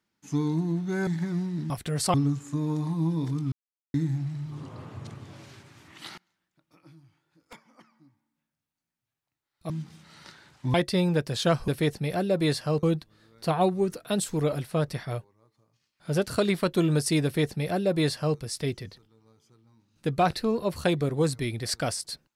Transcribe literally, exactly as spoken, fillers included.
After a song. Um, writing the Tashahhud, the faith, may Allah be his help, Ta'awudh and Surah Al-Fatiha. Hazrat Khalifatul Masih, the faith, may Allah be his helper, stated, the Battle of Khaybar was being discussed.